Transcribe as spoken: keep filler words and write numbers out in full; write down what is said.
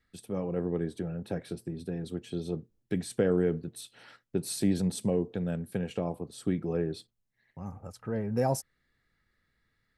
just about what everybody's doing in Texas these days, which is a big spare rib that's that's seasoned, smoked, and then finished off with a sweet glaze. Wow, that's great. They also